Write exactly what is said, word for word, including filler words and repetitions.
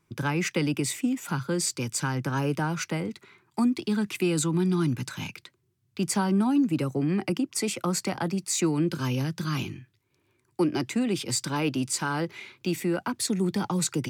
dreistelliges Vielfaches der Zahl drei darstellt und ihre Quersumme neun beträgt. Die Zahl neun wiederum ergibt sich aus der Addition dreier Dreien. Und natürlich ist drei die Zahl, die für absolute Ausgeglichenheit